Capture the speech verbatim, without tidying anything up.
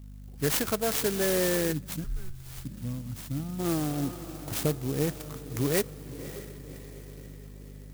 יש שיר חדש של... עשה דואט, דואט